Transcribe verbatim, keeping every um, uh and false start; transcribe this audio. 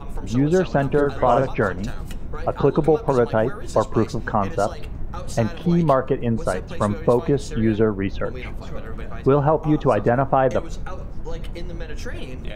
user-centered product journey, a clickable prototype or proof of concept, and key market insights from focused user research. We'll help you to identify the... Like in the Mediterranean.